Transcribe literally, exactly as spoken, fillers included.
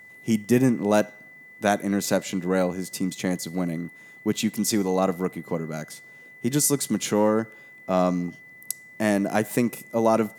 he didn't let that interception derail his team's chance of winning, which you can see with a lot of rookie quarterbacks. He just looks mature, um, and I think a lot of